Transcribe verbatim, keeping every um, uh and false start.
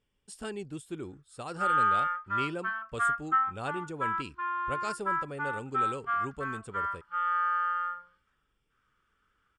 రాజస్థానీ దుస్తులు సాధారణంగా నీలం, పసుపు, నారింజ వంటి ప్రకాశవంతమైన రంగులలో రూపొందించబడతాయి.